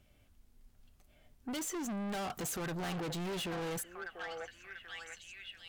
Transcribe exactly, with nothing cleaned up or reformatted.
This is not the sort of language usually